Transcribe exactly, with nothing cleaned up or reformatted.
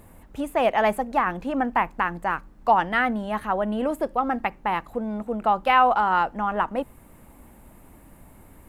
พิเศษอะไรสักอย่างที่มันแตกต่างจากก่อนหน้านี้อะค่ะวันนี้รู้สึกว่ามันแปลกๆคุณคุณกอแก้วนอนหลับไม่